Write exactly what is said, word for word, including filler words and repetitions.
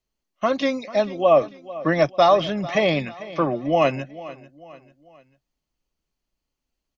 Hunting and love bring a thousand pain for one.